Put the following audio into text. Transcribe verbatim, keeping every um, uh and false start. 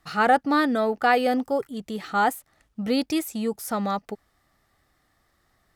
भारतमा नौकायनको इतिहास ब्रिटिस युगसम्म पुग्छ।